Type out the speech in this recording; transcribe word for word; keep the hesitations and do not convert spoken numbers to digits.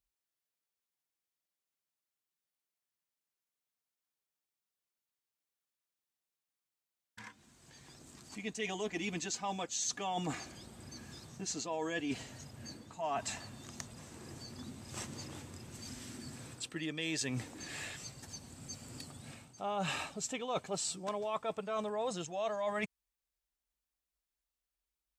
You can take a look at even just how much scum this is already caught. It's pretty amazing. Uh, let's take a look. Let's want to walk up and down the rows. There's water already.